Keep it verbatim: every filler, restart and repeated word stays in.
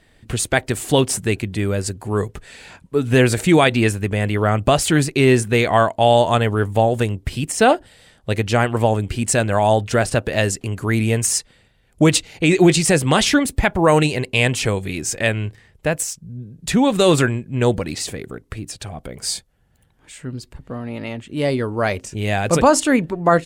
prospective floats that they could do as a group. There's a few ideas that they bandy around. Buster's is they are all on a revolving pizza, like a giant revolving pizza, and they're all dressed up as ingredients, which which he says mushrooms, pepperoni, and anchovies. And that's two of those are nobody's favorite pizza toppings. Mushrooms, pepperoni, and anchovies. Yeah, you're right. Yeah, it's but like, Buster he march,